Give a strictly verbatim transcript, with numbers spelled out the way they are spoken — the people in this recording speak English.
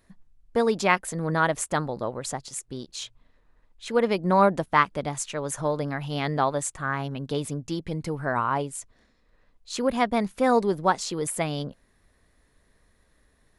Billy Jackson would not have stumbled over such a speech. She would have ignored the fact that Esther was holding her hand all this time and gazing deep into her eyes. She would have been filled with what she was saying.